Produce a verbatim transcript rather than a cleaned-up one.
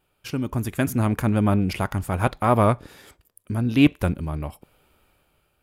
schlimme Konsequenzen haben kann, wenn man einen Schlaganfall hat, aber man lebt dann immer noch.